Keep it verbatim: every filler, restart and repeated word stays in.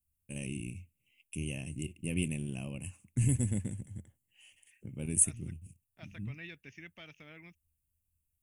ahí que ya, ya, ya viene la hora. Me parece hasta, cool. hasta Ujú. con ello te sirve para saber algunos